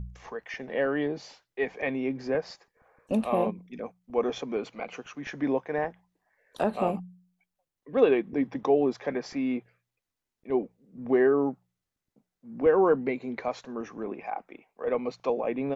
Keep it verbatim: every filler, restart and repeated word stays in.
friction areas, if any, exist. Okay. Um, you know, what are some of those metrics we should be looking at? Okay. Um, really, the, the goal is kind of see, you know, where where we're making customers really happy, right? Almost delighting them.